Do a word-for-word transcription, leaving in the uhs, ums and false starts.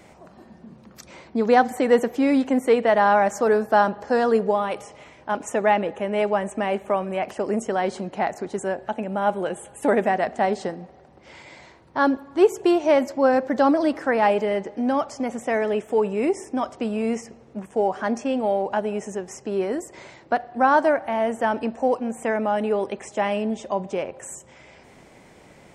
You'll be able to see there's a few you can see that are a sort of um, pearly white um, ceramic, and they're ones made from the actual insulation caps, which is, a, I think, a marvellous story of adaptation. Um, these spearheads were predominantly created not necessarily for use, not to be used for hunting or other uses of spears, but rather as um, important ceremonial exchange objects.